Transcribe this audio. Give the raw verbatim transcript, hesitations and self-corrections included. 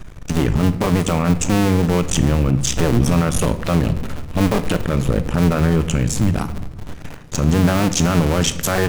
특히 헌법이 정한 총리 후보 지명 원칙에 우선할 수 없다며 헌법재판소에 판단을 요청했습니다. 전진당은 지난 오월 십사일